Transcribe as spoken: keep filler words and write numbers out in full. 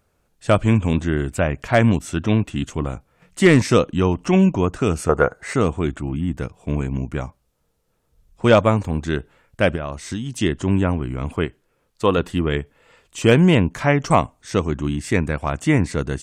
小平同志在开幕词中提出了建设有中国特色的社会主义的宏伟目标。胡耀邦同志代表十一届中央委员会做了题为全面开创社会主义现代化建设的